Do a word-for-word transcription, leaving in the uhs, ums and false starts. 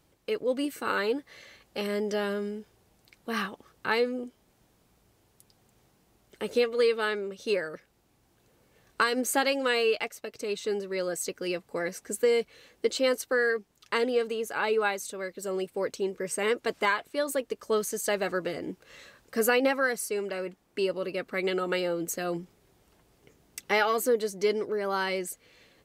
it will be fine. And um, wow, I'm, I can't believe I'm here. I'm setting my expectations realistically, of course, because the, the chance for any of these I U Is to work is only fourteen percent, but that feels like the closest I've ever been, because I never assumed I would be able to get pregnant on my own. So I also just didn't realize